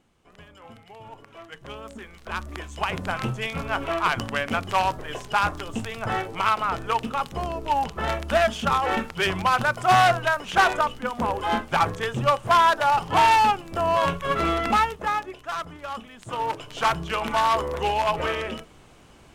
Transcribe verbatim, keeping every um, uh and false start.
Because in black is white and ting, and when I talk they start to sing. Mama look up, boo boo, they shout. The mother told them shut up your mouth. That is your father. Oh no, my daddy can't be ugly, so shut your mouth, go away.